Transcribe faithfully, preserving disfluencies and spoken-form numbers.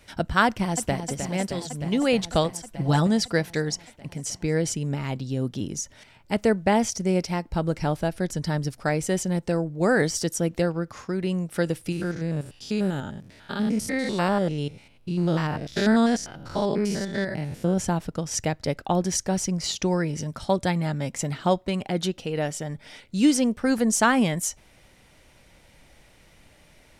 a podcast that dismantles New Age cults, wellness grifters, and conspiracy mad yogis. At their best, they attack public health efforts in times of crisis, and at their worst, it's like they're recruiting for the fear of human uncertainty. You will have a journalist, a cult researcher, and a philosophical skeptic, all discussing stories and cult dynamics and helping educate us and using proven science.